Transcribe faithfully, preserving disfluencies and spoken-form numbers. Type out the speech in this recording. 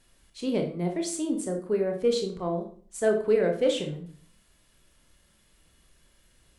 She had never seen so queer a fishing pole, so queer a fisherman.